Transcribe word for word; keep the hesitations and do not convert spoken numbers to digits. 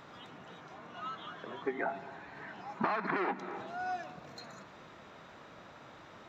बहुत खूब